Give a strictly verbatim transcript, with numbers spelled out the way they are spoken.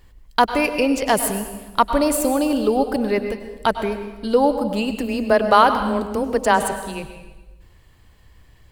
ਅਤੇ ਇੰਜ ਅਸੀਂ ਆਪਣੇ ਸੋਹਣੇ ਲੋਕ ਨ੍ਰਿਤ ਅਤੇ ਲੋਕ ਗੀਤ ਵੀ ਬਰਬਾਦ ਹੋਣ ਤੋਂ ਬਚਾ ਸਕੀਏ.